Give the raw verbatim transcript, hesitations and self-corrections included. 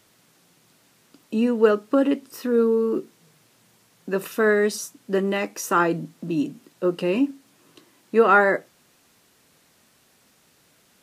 you will put it through the first, the next side bead, okay? You are